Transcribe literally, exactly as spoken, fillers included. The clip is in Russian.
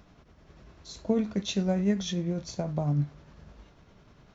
сколько человек живет сабан